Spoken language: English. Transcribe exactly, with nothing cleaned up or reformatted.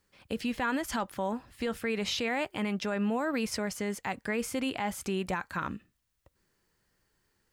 If you found this helpful, feel free to share it and enjoy more resources at grace city s d dot com.